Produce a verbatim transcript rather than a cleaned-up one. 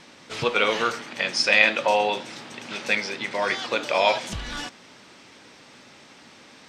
Flip it over and sand all of the things that you've already clipped off.